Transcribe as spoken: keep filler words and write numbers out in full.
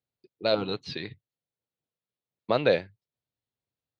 La verdad, sí. Mande.